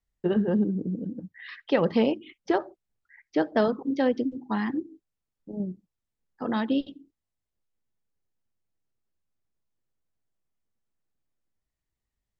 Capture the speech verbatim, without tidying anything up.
Kiểu thế. Trước trước tớ cũng chơi chứng khoán. Ừ, cậu nói đi.